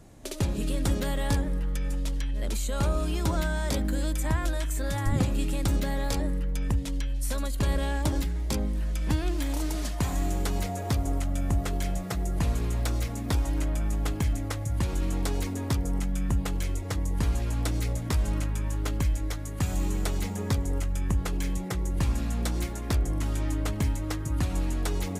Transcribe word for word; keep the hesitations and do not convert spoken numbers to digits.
You can do better. Let me show you what a good time looks like. You can do better. So much better.